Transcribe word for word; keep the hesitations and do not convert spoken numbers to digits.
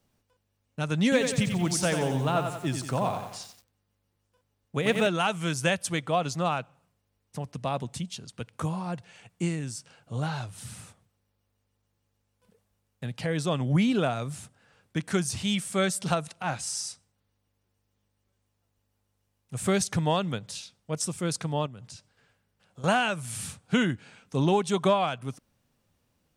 Now, the New Age people would say, well, love is God. Wherever love is, that's where God is. Not. It's not what the Bible teaches. But God is love. And it carries on. We love because He first loved us. The first commandment. What's the first commandment? Love who? The Lord your God with